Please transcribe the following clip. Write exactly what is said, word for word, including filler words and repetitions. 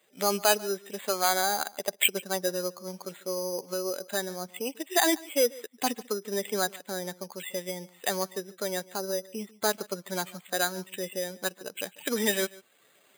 byłam bardzo zestresowana. Etap przygotowań do tego konkursu był pełen emocji. Ale dzisiaj jest bardzo pozytywny klimat na konkursie, więc emocje zupełnie odpadły. Jest bardzo pozytywna atmosfera, więc czuję się bardzo dobrze. Szczególnie, że